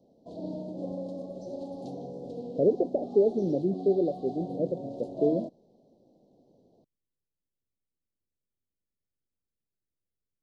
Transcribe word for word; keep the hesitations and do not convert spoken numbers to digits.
طب انت بتعرف توازن ما بين شغلك وبين حياتك الشخصيه؟